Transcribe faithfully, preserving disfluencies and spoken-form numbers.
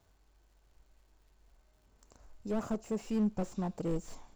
я хочу фильм посмотреть